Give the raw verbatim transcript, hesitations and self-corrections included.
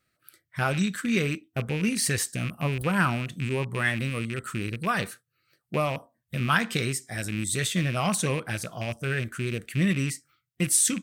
How do you create a belief system around your branding or your creative life? Well, in my case, as a musician and also as an author in creative communities, it's super